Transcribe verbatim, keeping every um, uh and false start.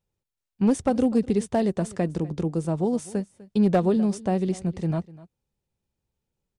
Мы с подругой перестали таскать друг друга за волосы и недовольно уставились на тринадцать.